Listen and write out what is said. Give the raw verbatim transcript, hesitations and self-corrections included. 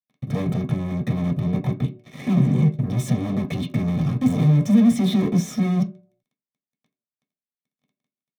Pronto, pour, pour, pour ma copie. Ok. Non, c'est moi donc je peux. Vous avez ce jeu, ce